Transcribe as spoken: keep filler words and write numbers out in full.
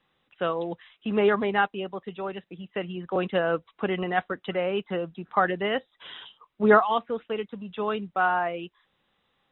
So he may or may not be able to join us, but he said he's going to put in an effort today to be part of this. We are also slated to be joined by